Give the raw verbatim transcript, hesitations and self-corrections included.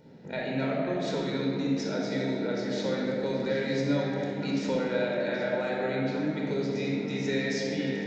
Uh, in our code, so we don't need, as you as you saw in the code, there is no need for a, a library include because the, this A S P